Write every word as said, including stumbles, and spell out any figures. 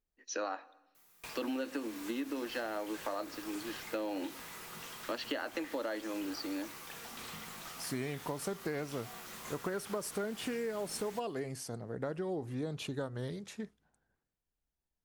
sei lá, todo mundo deve ter ouvido ou já ouviu falar dessas músicas que estão, eu acho que atemporais, vamos dizer assim, né? Sim, com certeza. Eu conheço bastante Alceu Valença. Na verdade, eu ouvia antigamente,